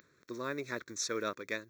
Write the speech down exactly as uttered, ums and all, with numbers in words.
The lining had been sewed up again.